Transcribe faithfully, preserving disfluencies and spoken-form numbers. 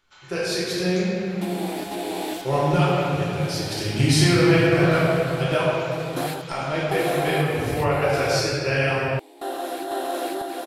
That sixteen? Or I'm not going to hit that sixteen. Do you see what I mean? I don't. I make that commitment before I, as I sit down.